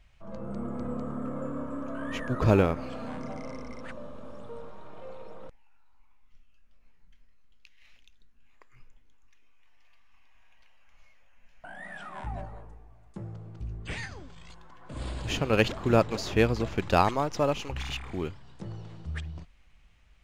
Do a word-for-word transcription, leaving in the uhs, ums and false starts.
Spukhalle. Schon eine recht coole Atmosphäre, so für damals war das schon richtig cool.